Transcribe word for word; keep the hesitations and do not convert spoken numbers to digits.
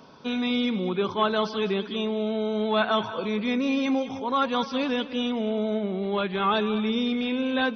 أدخلني مدخل صدق وأخرجني مخرج صدق واجعل لي من لدنك